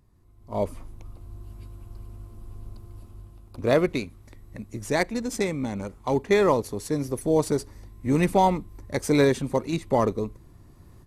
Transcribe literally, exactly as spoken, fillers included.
of gravity. In exactly the same manner out here also, since the force is uniform acceleration for each particle,